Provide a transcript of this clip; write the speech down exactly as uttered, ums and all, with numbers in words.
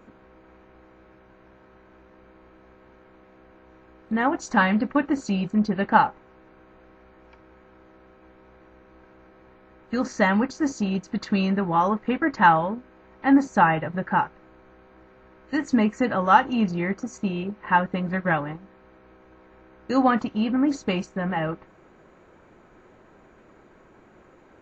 Now it's time to put the seeds into the cup. You'll sandwich the seeds between the wall of paper towel and the side of the cup. This makes it a lot easier to see how things are growing. You'll want to evenly space them out.